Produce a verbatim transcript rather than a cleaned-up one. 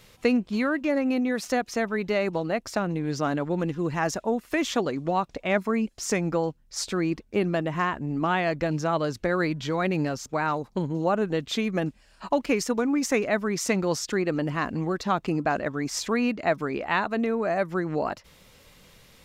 Think you're getting in your steps every day? Well, next on Newsline, a woman who has officially walked every single street in Manhattan. Maya Gonzalez-Berry joining us. Wow, what an achievement. Okay, so when we say every single street in Manhattan, we're talking about every street, every avenue, every what?